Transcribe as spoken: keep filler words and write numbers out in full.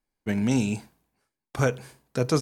me, but that doesn't